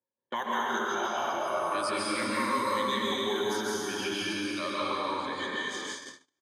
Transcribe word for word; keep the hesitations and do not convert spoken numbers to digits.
Doctor Kirchhoff is a member of many awards, physicians, and other organizations.